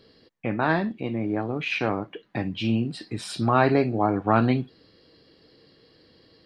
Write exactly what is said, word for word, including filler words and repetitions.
A man in a yellow shirt and jeans is smiling while running